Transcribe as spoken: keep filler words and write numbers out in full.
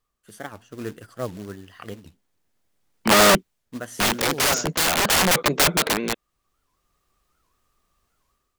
بصراحة في شغل الإخراج والحاجات دي. آه. بس اللي هو بس انت عارف انت عارف ان